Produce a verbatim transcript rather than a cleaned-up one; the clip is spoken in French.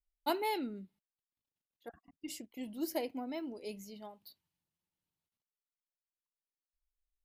Moi-même, genre, est-ce que je suis plus douce avec moi-même ou exigeante?